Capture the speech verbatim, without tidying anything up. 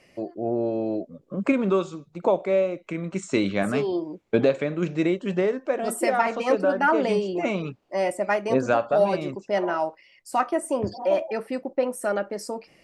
o, o- um criminoso de qualquer crime que seja, né? Sim. Eu defendo os direitos dele perante Você a vai dentro sociedade da que a gente lei, tem. é, você vai dentro do Código Exatamente. Penal. Só que assim, é, eu fico pensando, a pessoa que